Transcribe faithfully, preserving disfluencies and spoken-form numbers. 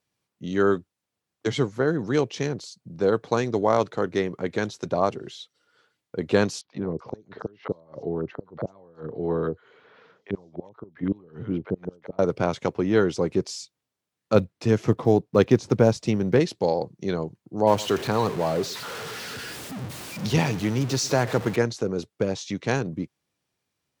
you're there's a very real chance they're playing the wild card game against the Dodgers, against, you know, Clayton Kershaw or Trevor Bauer or, you know, Walker Buehler, who's been their guy the past couple of years. Like, it's a difficult like, it's the best team in baseball, you know, roster talent-wise. Yeah, you need to stack up against them as best you can be